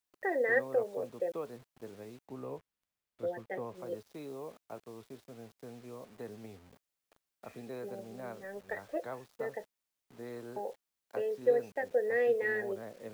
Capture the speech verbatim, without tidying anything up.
Uno de los conductores del vehículo resultó fallecido al producirse un incendio del mismo. A fin de determinar las causas del accidente, así como una